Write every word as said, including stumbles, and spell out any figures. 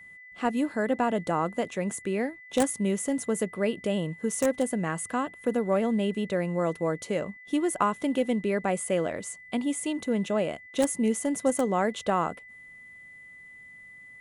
Have you heard about a dog that drinks beer? Just Nuisance was a Great Dane who served as a mascot for the Royal Navy during World War Two. He was often given beer by sailors, and he seemed to enjoy it. Just Nuisance was a large dog,